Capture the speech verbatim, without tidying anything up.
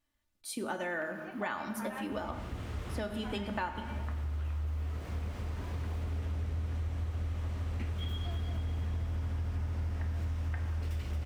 to other realms, if you will. So if you think about the